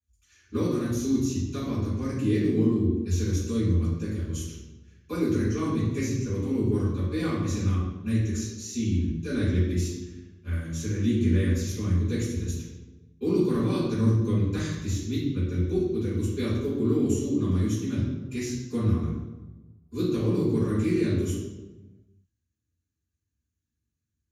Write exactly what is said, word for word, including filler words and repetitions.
loodan, et suutsid tabada pargi eluolu ja selles toimuvat tegevust. Paljud reklaamid käsitlevad olukorda peamisena, näiteks siin teleklipis, selle lingi leiad siis loengu tekstidest. Olukorra vaatenurk on tähtis mitmetel puhkudel, kus pead kogu loo suunama just nimelt keskkonnale. Võta olukorra kirjeldus